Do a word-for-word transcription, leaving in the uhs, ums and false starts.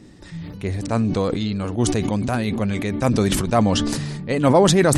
que es tanto y nos gusta y con, y con el que tanto disfrutamos. Eh, nos vamos a ir hasta